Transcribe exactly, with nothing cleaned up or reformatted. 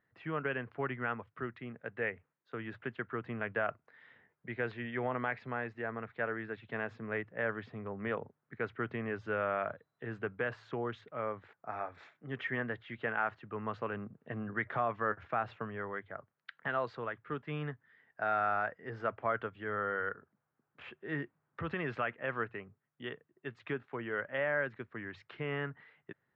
two hundred forty grams of protein a day. So you split your protein like that, because you, you want to maximize the amount of calories that you can assimilate every single meal, because protein is uh, is the best source of, of nutrient that you can have to build muscle and, and recover fast from your workout. And also, like, protein uh, is a part of your... It, protein is like everything. It's good for your hair, it's good for your skin, it,